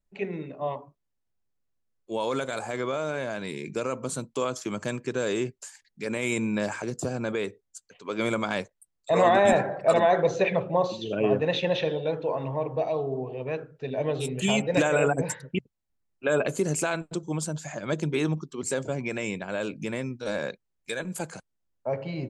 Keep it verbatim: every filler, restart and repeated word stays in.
ممكن اه. واقول لك على حاجه بقى، يعني جرب مثلا تقعد في مكان كده ايه، جناين، حاجات فيها نبات، تبقى جميله معاك. انا تقعد بايدك معاك انا معاك بس احنا في مصر ما تطلع. عندناش هنا شلالات وانهار بقى وغابات الامازون، مش اكيد، عندنا لا لا الكلام لا ده. اكيد. لا لا اكيد هتلاقي عندكم مثلا في اماكن بعيده ممكن تبقى تلاقي فيها جناين، على الاقل جناين، آه، جناين فاكهه. اكيد